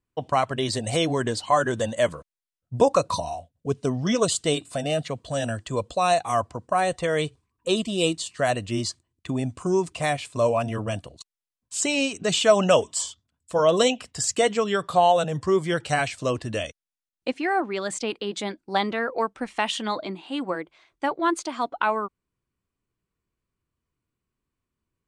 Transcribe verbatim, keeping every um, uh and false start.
properties in Hayward is harder than ever. Book a call with the Real Estate Financial Planner to apply our proprietary eighty-eight strategies to improve cash flow on your rentals. See the show notes for a link to schedule your call and improve your cash flow today. If you're a real estate agent, lender, or professional in Hayward that wants to help our